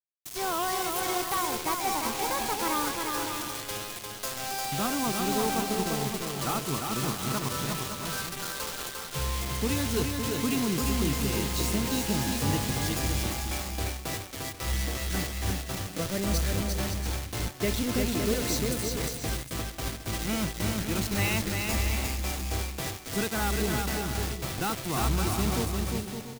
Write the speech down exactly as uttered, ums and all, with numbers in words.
上映する歌を歌ってただけだったから。誰はそれでよかったけど、ダーツはそれでもダメだった。とりあえずプリモにすぐ行って実践経験を積んできてほしいです。はい、わかりました。できる限り努力します。うん、よろしくね。それからプリモ、ダーツはあんまり戦闘戦闘